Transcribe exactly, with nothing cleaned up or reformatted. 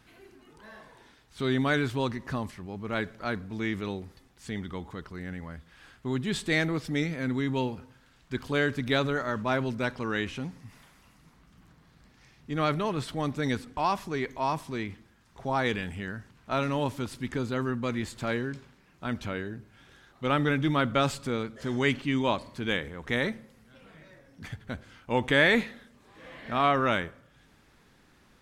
So you might as well get comfortable, but I, I believe it'll seem to go quickly anyway. But would you stand with me and we will declare together our Bible declaration. You know, I've noticed one thing. It's awfully, awfully quiet in here. I don't know if it's because everybody's tired. I'm tired. But I'm going to do my best to, to wake you up today, okay? Okay? All right.